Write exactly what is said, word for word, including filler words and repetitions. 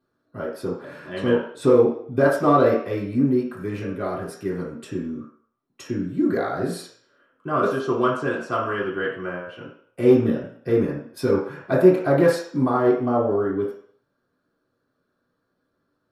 Right. So, so, so that's not a, a unique vision God has given to to you guys. No, it's just a one sentence summary of the Great Commission. Amen. Amen. So I think I guess my my worry with